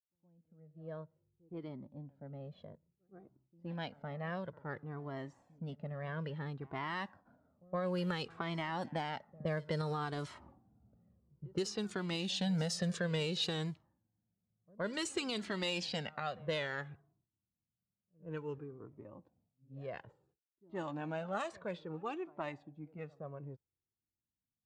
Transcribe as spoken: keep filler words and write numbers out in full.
going to reveal hidden information. Right. So you might find out a partner was sneaking around behind your back, or we might find out that there have been a lot of disinformation, misinformation, or missing information out there. And it will be revealed. Yes. Jill, now my last question, what advice would you give someone who's